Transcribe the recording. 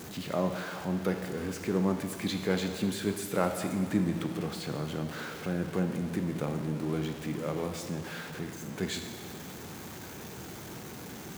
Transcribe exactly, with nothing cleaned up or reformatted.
A on tak hezky romanticky říká, že tím svět ztrácí intimitu prostě, že on právě pojem intimita hodně důležitý a vlastně, tak, takže